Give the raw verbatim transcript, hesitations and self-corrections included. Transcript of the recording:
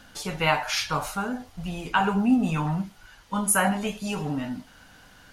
Werkstoffe wie Aluminium und seine Legierungen.